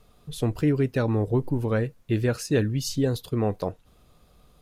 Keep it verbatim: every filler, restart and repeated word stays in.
sont prioritairement recouvrés et versés à l'huissier instrumentant.